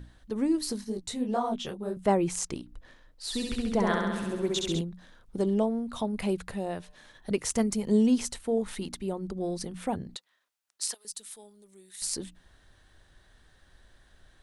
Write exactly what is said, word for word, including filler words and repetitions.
The roofs of the two larger were very steep, sweeping down from the ridge beam with a long concave curve and extending at least four feet beyond the walls in front, so as to form the roofs of